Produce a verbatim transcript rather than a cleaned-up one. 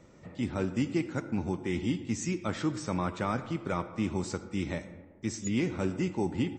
कि हल्दी के खत्म होते ही किसी अशुभ समाचार की प्राप्ति हो सकती है, इसलिए हल्दी को भी